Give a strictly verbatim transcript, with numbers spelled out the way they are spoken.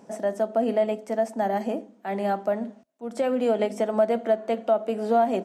शास्त्राचं पहिलं लेक्चर असणार आहे आणि आपण पुढच्या व्हिडिओ लेक्चरमध्ये प्रत्येक टॉपिक जो आहे